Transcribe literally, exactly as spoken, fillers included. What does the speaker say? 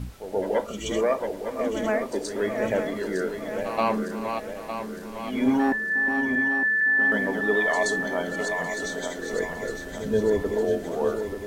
Well, welcome, Sheila. It's great to have you here. Um, you bring a really awesome time in this country, right? In the middle of the Cold War.